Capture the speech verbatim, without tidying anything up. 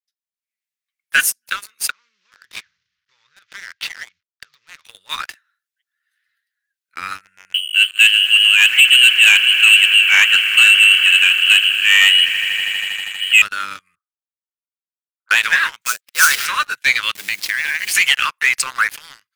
That doesn't sound large. Well, I figure Cherry doesn't weigh a whole lot. Um... But, um... I don't know, but yeah, I saw the thing about the big cherry. I actually get updates on my phone